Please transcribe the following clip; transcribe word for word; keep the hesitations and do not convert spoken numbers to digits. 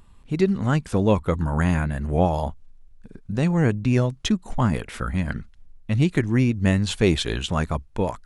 He didn't like the look of Moran and Wall. They were a deal too quiet for him, and he could read men's faces like a book.